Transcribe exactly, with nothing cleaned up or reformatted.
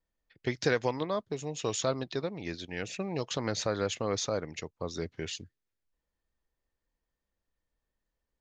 Peki telefonda ne yapıyorsun? Sosyal medyada mı geziniyorsun yoksa mesajlaşma vesaire mi çok fazla yapıyorsun?